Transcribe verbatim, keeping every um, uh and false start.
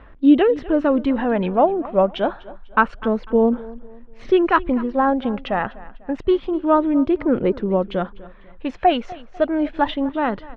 You don't suppose I would do her any wrong, Roger? Asked Osborne, sitting up in his lounging chair, and speaking rather indignantly to Roger, his face suddenly flushing red.